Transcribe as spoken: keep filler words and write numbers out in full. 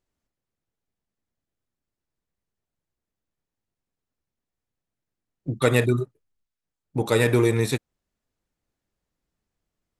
Bukannya dulu, bukannya dulu Indonesia